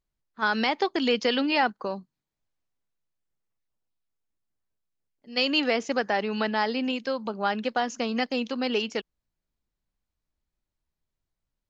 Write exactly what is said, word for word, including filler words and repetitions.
हाँ, मैं तो ले चलूंगी आपको। नहीं नहीं, वैसे बता रही हूँ, मनाली नहीं तो भगवान के पास कहीं ना कहीं तो मैं ले ही चलूँ।